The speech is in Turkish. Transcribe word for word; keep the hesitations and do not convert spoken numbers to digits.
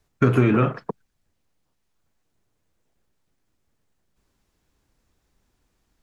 Kötüydü.